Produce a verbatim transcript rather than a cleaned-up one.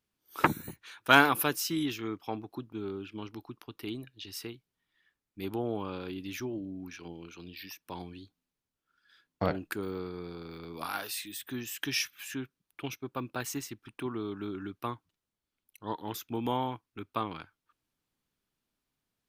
Enfin, en fait, si, je prends beaucoup de, je mange beaucoup de protéines, j'essaye. Mais bon, euh, il y a des jours où j'en j'en ai juste pas envie. Ouais. Donc, euh, ouais, ce ce que, ce que je, ce dont je peux pas me passer, c'est plutôt le, le, le pain. En, en ce moment, le pain, ouais.